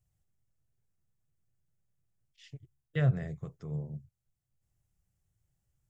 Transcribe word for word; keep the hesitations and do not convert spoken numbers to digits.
신기하네, 그것도.